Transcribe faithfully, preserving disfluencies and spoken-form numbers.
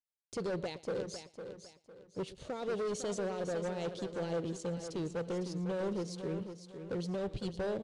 to go backwards, which probably says a lot about why I keep a lot of these things too, but there's no history, there's no people,